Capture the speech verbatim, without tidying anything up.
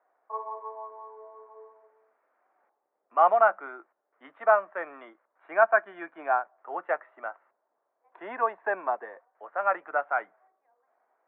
まもなくいちばん線に茅ヶ崎行きが到着します。黄色い線までお下がりください。